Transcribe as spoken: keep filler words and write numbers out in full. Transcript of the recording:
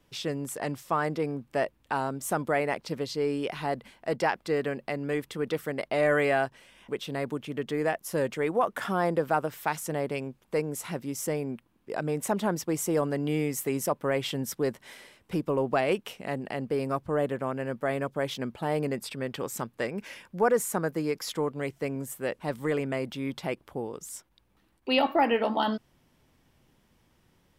and finding that um, some brain activity had adapted and, and moved to a different area which enabled you to do that surgery. What kind of other fascinating things have you seen? I mean, sometimes we see on the news these operations with people awake and, and being operated on in a brain operation and playing an instrument or something. What are some of the extraordinary things that have really made you take pause? We operated on one